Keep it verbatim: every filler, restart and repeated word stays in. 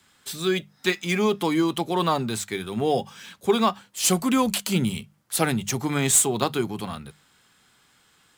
続いているというところなんですけれども、これが食糧危機にさらに直面しそうだということなんです。